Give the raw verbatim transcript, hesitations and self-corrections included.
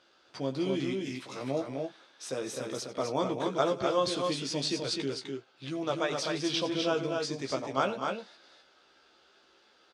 point deux et, et vraiment, vraiment ça, ça, ça passe pas, pas loin. Donc, donc Alain Perrin se fait licencier parce que, parce que Lyon n'a pas exposé le championnat, donc c'était pas normal.